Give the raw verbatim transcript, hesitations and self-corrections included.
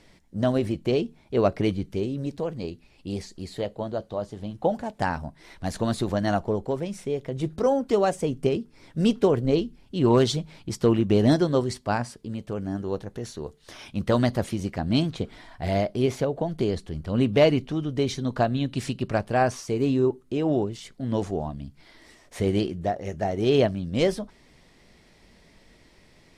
Não evitei, eu acreditei e me tornei. Isso, isso é quando a tosse vem com catarro. Mas como a Silvana ela colocou, vem seca. De pronto eu aceitei, me tornei e hoje estou liberando um novo espaço e me tornando outra pessoa. Então, metafisicamente, é, esse é o contexto. Então, libere tudo, deixe no caminho que fique para trás. Serei eu, eu hoje um novo homem. Serei, da, darei a mim mesmo